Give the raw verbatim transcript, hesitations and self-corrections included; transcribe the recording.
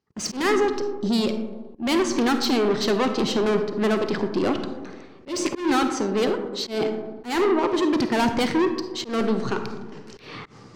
הספינה הזאת היא בין הספינות שנחשבות ישנות ולא בטיחותיות, ויש סיכוי מאוד סביר שהיה מדובר פשוט בתקלה טכנית שלא דווחה.